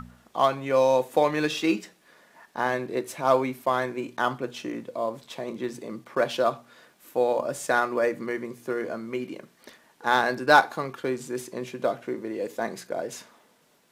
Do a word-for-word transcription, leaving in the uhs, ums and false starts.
on your formula sheet, and it's how we find the amplitude of changes in pressure for a sound wave moving through a medium. And that concludes this introductory video. Thanks, guys.